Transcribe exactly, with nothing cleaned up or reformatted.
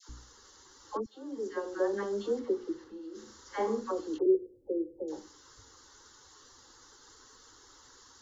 fourteenth December nineteen fifty-three, ten forty-eight,